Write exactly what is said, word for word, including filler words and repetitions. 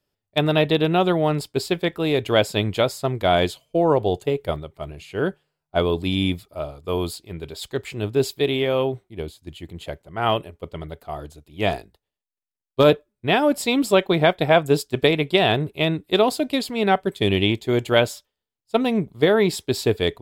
And then I did another one specifically addressing Just Some Guy's horrible take on the Punisher. I will leave uh, those in the description of this video, you know, so that you can check them out and put them in the cards at the end. But now it seems like we have to have this debate again, and it also gives me an opportunity to address something very specific